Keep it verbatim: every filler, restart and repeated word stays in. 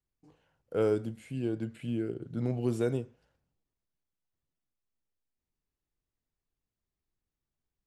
euh, depuis, euh, depuis euh, de nombreuses années.